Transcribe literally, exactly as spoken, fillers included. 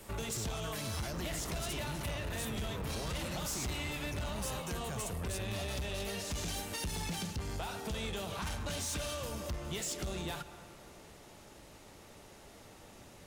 Honoring highly requested newcomers with an award-winning seating always have their customers in mind. Baklý do hátlej show, Ježko ja.